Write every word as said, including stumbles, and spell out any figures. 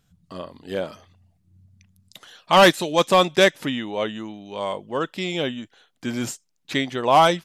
Um, yeah. All right. So what's on deck for you? Are you uh, working? Are you? Did this change your life?